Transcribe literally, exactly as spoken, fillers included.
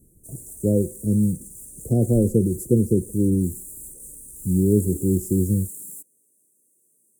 right? And Calipari said it's going to take three years or three seasons.